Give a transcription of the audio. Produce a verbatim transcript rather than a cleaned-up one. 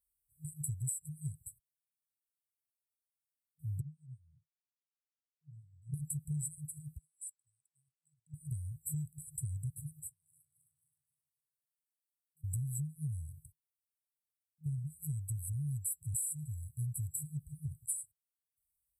The mind divides the city into two parts.